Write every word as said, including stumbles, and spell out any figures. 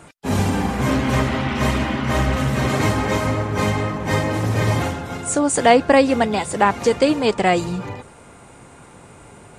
សួស្តីប្រិយមិត្តអ្នកស្ដាប់ជាទីមេត្រី